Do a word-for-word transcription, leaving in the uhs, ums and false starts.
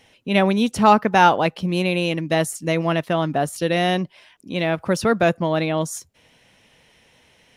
you know, when you talk about like community and invest, they want to feel invested in, you know, of course, we're both millennials.